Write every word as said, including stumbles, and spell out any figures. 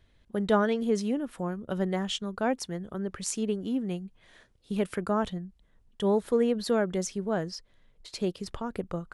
When donning his uniform of a National Guardsman on the preceding evening, he had forgotten, dolefully absorbed as he was, to take his pocketbook.